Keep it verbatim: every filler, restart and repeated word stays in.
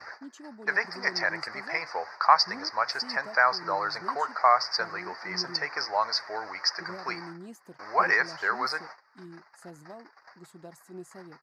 Evicting a tenant can be painful, costing as much as ten thousand dollars in court costs and legal fees and take as long as four weeks to complete. What if there was a...